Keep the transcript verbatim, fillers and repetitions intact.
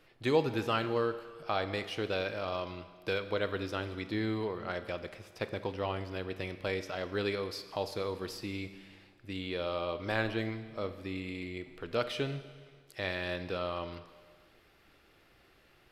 do all the design work. I make sure that um, the whatever designs we do, or I've got the technical drawings and everything in place. I really also oversee the uh, managing of the production, and um,